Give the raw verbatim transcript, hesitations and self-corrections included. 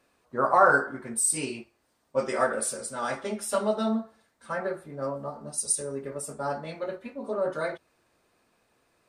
your art, you can see what the artist is. Now, I think some of them kind of, you know, not necessarily give us a bad name, but if people go to a drag